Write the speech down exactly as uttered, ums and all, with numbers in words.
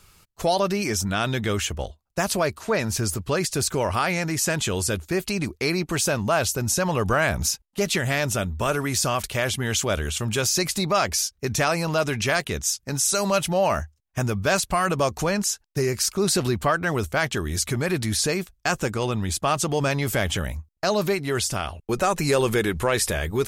Quality is non-negotiable. That's why Quince is the place to score high-end essentials at fifty to eighty percent less than similar brands. Get your hands on buttery soft cashmere sweaters from just sixty bucks, Italian leather jackets, and so much more. And the best part about Quince, they exclusively partner with factories committed to safe, ethical, and responsible manufacturing. Elevate your style without the elevated price tag with